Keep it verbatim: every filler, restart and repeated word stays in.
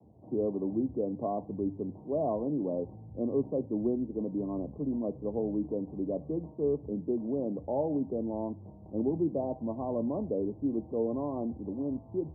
here over the weekend, possibly some swell anyway, and it looks like the winds are going to be on it pretty much the whole weekend. So we got big surf and big wind all weekend long, and we'll be back Mahalo Monday to see what's going on. The wind should